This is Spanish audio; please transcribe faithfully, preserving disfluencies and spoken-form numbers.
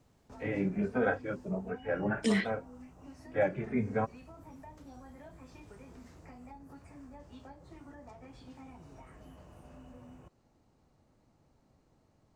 E incluso gracioso, ¿no? Porque algunas cosas que aquí significan